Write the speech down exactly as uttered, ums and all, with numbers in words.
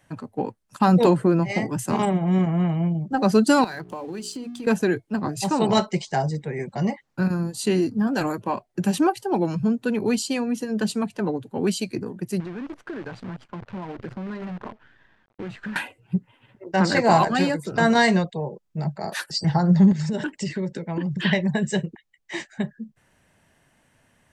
なんかこう、関そう東風の方ね。がさ、うんうんうんうん。なんかそっちの方がやっぱ美味しい気がする。なんかしまあ、かも、育ってきた味というかね。うん、し、なんだろう、やっぱ、だし巻き卵も本当に美味しいお店のだし巻き卵とか美味しいけど、別に自分で作るだし巻き卵ってそんなになんか美味しくない出から、やっぱ汁がちょっと甘いやつの方、汚いのと、なんか市販のものだっていうことが問題なんじゃない？